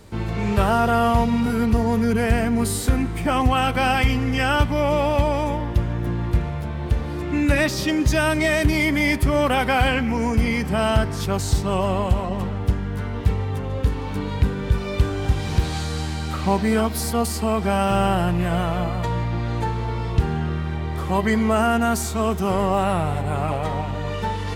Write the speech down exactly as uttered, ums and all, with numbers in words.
나라 없는 오늘에 무슨 평화가 있냐고. 내 심장엔 이미 돌아갈 문이 닫혔어. 겁이 없어서가 아냐, 겁이 많아서 더 알아.